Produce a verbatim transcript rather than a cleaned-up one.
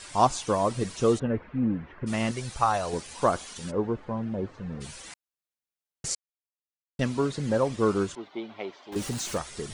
Ostrog had chosen a huge, commanding pile of crushed and overthrown masonry. Timbers and metal girders was being hastily constructed.